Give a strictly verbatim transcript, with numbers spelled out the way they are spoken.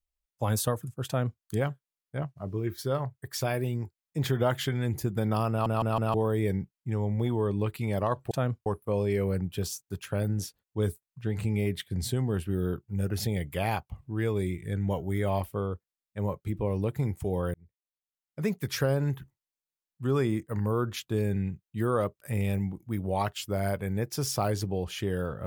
Flying Start for the first time. Yeah. Yeah, I believe so. Exciting introduction into the non-alcoholic and, you know, when we were looking at our time portfolio and just the trends with drinking age consumers, we were noticing a gap really in what we offer and what people are looking for. And I think the trend really emerged in Europe, and we watched that, and it's a sizable share